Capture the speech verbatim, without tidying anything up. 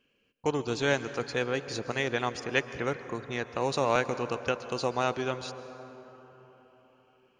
Kodudes ühendatakse päikesepaneel enamasti elektrivõrku, nii et ta osa aega toodab teatud osa majapidamisest.